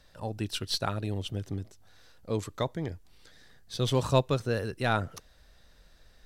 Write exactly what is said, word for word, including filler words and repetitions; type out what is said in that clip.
al dit soort stadions met, met overkappingen. Dus dat is wel grappig. De, ja,